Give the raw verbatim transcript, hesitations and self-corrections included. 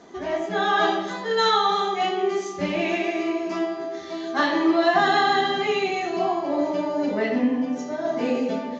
Rest not long in despair, unworthy, oh, the winds will leave.